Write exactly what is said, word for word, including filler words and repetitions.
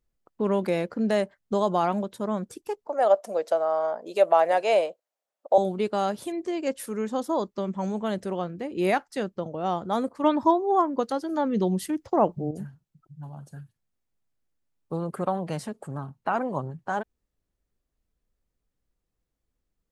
그러게. 근데 너가 말한 것처럼 티켓 구매 같은 거 있잖아. 이게 만약에 어, 우리가 힘들게 줄을 서서 어떤 박물관에 들어갔는데 예약제였던 거야. 나는 그런 허무한 거 짜증남이 너무 싫더라고. 맞아. 맞아, 맞아. 너는 그런 게 싫구나. 다른 거는? 다른